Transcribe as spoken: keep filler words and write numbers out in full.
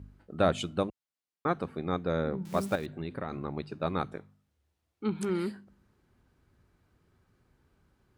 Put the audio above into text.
Да, что-то давно донатов, и надо угу. поставить на экран нам эти донаты. Угу.